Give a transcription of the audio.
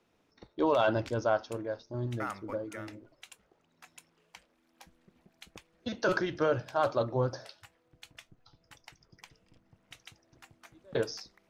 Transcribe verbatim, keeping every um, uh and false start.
Jól áll neki az átsorgás, nem mindegy. Itt a Creeper, átlaggolt. Jössz.